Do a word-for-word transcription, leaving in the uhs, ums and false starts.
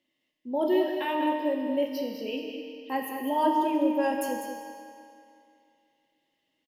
Modern Anglican liturgy has largely reverted